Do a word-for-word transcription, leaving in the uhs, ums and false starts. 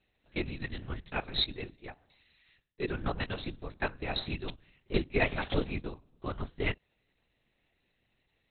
que viven en nuestra residencia. Pero no menos importante ha sido el que haya podido conocer